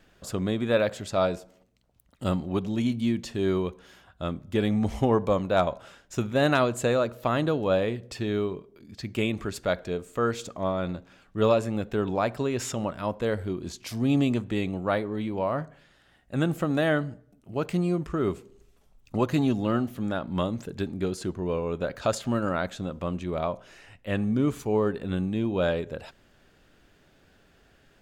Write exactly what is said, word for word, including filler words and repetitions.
So maybe that exercise um, would lead you to um, getting more bummed out. So then I would say, like, find a way to to gain perspective first on realizing that there likely is someone out there who is dreaming of being right where you are. And then from there, what can you improve? What can you learn from that month that didn't go super well, or that customer interaction that bummed you out, and move forward in a new way that